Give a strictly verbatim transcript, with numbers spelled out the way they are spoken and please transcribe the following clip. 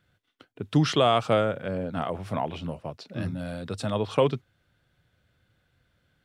de toeslagen, uh, nou, over van alles en nog wat. Mm. En uh, dat zijn altijd grote